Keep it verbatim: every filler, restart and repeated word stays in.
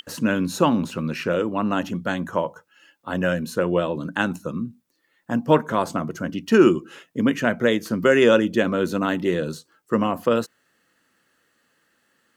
best-known songs from the show, One Night in Bangkok, I Know Him So Well, and Anthem, and podcast number twenty-two, in which I played some very early demos and ideas from our first